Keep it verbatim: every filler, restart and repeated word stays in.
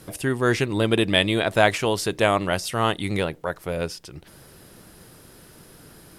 through version, limited menu at the actual sit-down restaurant. You can get like breakfast and